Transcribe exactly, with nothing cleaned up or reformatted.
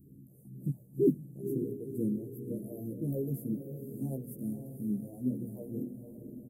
But, uh, no, listen, I understand, and uh, I'm not going to hold it